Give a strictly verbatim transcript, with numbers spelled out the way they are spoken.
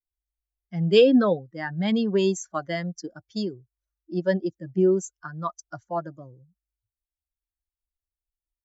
And they know there are many ways for them to appeal, even if the bills are not affordable.